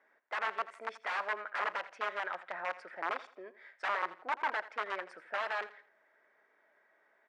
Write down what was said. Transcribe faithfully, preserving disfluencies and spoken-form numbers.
Dabei geht es nicht darum, alle Bakterien auf der Haut zu vernichten, sondern die guten Bakterien zu fördern